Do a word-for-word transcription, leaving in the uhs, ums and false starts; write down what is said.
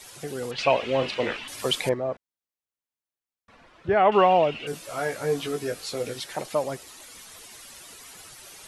I think we only saw it once when it first came out. Yeah, overall, I, I, I enjoyed the episode. I just kind of felt like